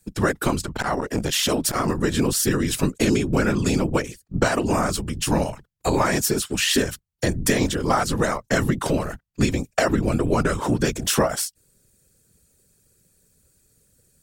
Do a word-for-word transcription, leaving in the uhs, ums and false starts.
The threat comes to power in the Showtime original series from Emmy winner Lena Waithe. Battle lines will be drawn, alliances will shift, and danger lies around every corner, leaving everyone to wonder who they can trust.